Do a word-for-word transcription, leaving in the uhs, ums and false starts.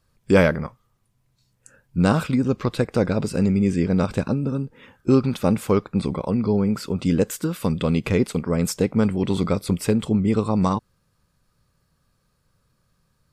Ja, ja, genau. Nach Lethal Protector gab es eine Miniserie nach der anderen, irgendwann folgten sogar Ongoings und die letzte von Donny Cates und Ryan Stegman wurde sogar zum Zentrum mehrerer Marvel